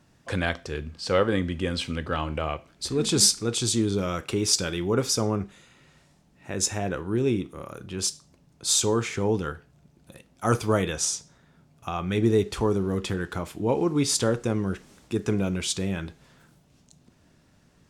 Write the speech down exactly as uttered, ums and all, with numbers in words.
connected. So everything begins from the ground up. So let's just let's just use a case study. What if someone has had a really uh, just sore shoulder, arthritis? Uh, maybe they tore the rotator cuff. What would we start them or get them to understand?